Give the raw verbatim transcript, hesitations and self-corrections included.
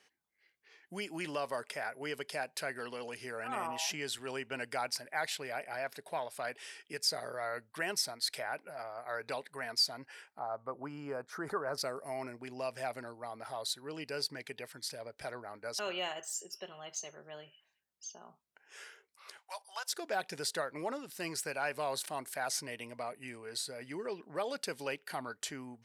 We we love our cat. We have a cat, Tiger Lily, here, and, and she has really been a godsend. Actually, I, I have to qualify it. It's our, our grandson's cat, uh, our adult grandson, uh, but we uh, treat her as our own, and we love having her around the house. It really does make a difference to have a pet around, doesn't it? Oh, yeah. It's It's been a lifesaver, really. So... Well, let's go back to the start. And one of the things that I've always found fascinating about you is uh, you were a relative latecomer to